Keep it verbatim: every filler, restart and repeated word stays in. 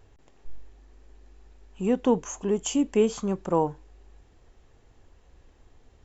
ютуб включи песню про